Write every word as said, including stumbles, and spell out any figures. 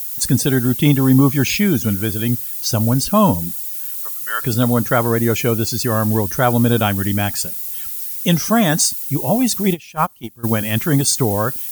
It's considered routine to remove your shoes when visiting someone's home. From America's number one travel radio show, this is your R M World Travel Minute. I'm Rudy Maxon. In France, you always greet a shopkeeper when entering a store